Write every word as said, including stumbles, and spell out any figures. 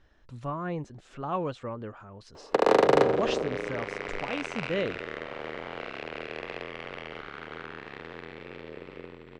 vines and flowers around their houses. They wash themselves twice a day.